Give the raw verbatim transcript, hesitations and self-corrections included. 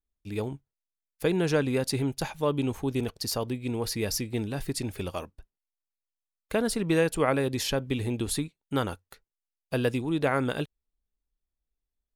اليوم فإن جالياتهم تحظى بنفوذ اقتصادي وسياسي لافت في الغرب. كانت البداية على يد الشاب الهندوسي ناناك الذي ولد عام